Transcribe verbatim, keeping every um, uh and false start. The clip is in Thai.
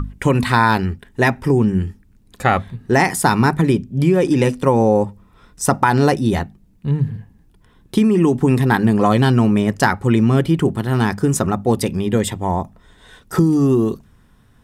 ทนทานและพลุนครับและสามารถผลิตเยื่ออิเล็กโทรสปันละเอียดที่มีรูพุนขนาดหนึ่งร้อยนาโนเมตรจากโพลิเมอร์ที่ถูกพัฒนาขึ้นสำหรับโปรเจกต์นี้โดยเฉพาะคือ